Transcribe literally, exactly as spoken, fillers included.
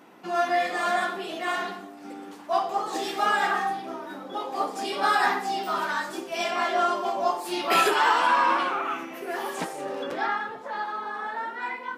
노래나라 피난 꼭꼭 집어라 꼭꼭 집어라 집어라 집게 말로 꼭꼭 집어라